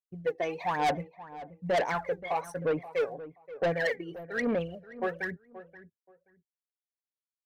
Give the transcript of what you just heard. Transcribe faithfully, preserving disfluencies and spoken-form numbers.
that they had that I could possibly fill, whether it be through me or through